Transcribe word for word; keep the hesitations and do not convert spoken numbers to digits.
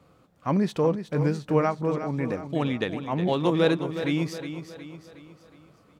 How many stores? And this is two and a half crores only Delhi. Only Delhi. Although we are in three